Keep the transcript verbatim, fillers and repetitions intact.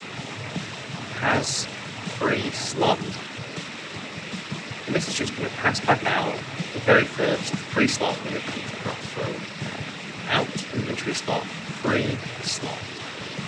has pre-slot. The message group has had now the very first pre-slot when it comes across from out inventory slot, free slot.